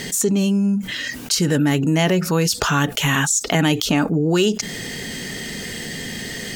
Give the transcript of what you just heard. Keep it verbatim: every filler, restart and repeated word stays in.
listening to the Magnetic Voice podcast, and I can't wait